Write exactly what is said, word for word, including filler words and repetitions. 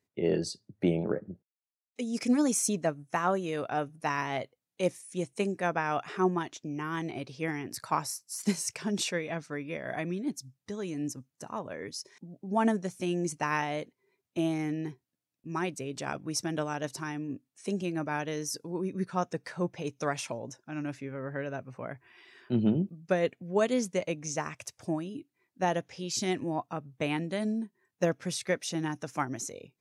is being written. You can really see the value of that if you think about how much non-adherence costs this country every year. I mean, it's billions of dollars. One of the things that in my day job we spend a lot of time thinking about is we, we call it the copay threshold. I don't know if you've ever heard of that before. Mm-hmm. But what is the exact point that a patient will abandon their prescription at the pharmacy?